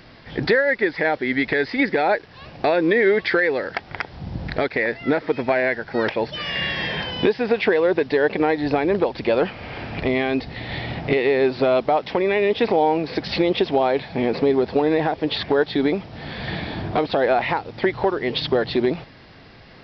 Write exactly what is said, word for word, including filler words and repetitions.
Derek is happy because he's got a new trailer. Okay, enough with the Viagra commercials. This is a trailer that Derek and I designed and built together, and it is uh, about twenty-nine inches long, sixteen inches wide, and it's made with one and a half inch square tubing. I'm sorry, uh, three quarter inch square tubing.